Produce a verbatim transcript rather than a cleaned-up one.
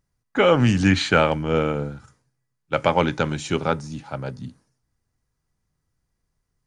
Comme il est charmeur! La parole est à Monsieur Razzy Hammadi.